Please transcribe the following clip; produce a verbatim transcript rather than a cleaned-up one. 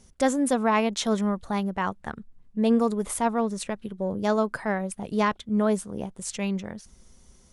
Dozens of ragged children were playing about them, mingled with several disreputable yellow curs that yapped noisily at the strangers.